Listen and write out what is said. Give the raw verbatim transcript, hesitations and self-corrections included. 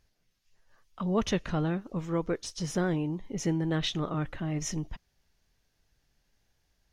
A watercolour of Robert's design is in the National Archives in Paris.